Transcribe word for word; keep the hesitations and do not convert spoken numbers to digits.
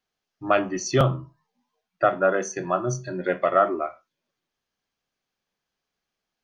Maldición, tardaré semanas en repararla.